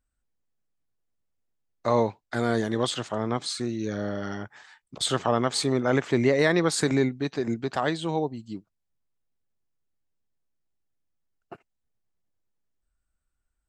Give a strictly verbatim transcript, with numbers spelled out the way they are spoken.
اه انا يعني بصرف على نفسي، آه، بصرف على نفسي من الالف للياء يعني، بس اللي البيت البيت عايزه هو بيجيبه.